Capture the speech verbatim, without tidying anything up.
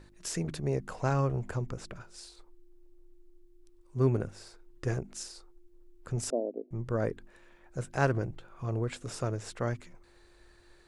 It seemed to me a cloud encompassed us. Luminous, dense, consolidated and bright, as adamant on which the sun is striking.